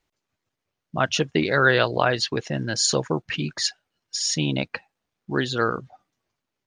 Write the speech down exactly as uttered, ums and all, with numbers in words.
Much of the area lies within the Silver Peaks Scenic Reserve.